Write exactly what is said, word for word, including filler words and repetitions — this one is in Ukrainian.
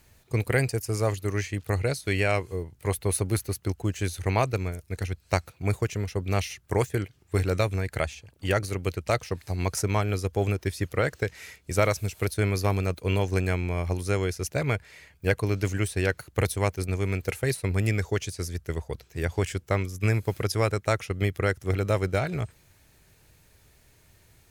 Конкуренція – це завжди рушій прогресу. Я просто особисто спілкуючись з громадами, вони кажуть, так, ми хочемо, щоб наш профіль виглядав найкраще. Як зробити так, щоб там максимально заповнити всі проекти? І зараз ми ж працюємо з вами над оновленням галузевої системи. Я коли дивлюся, як працювати з новим інтерфейсом, мені не хочеться звідти виходити. Я хочу там з ним попрацювати так, щоб мій проект виглядав ідеально.